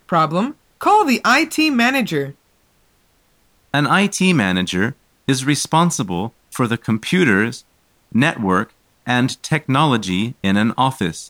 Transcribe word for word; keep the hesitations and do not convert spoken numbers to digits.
problem, call the I T manager. An I T manager is responsible for the computers, network, and technology in an office.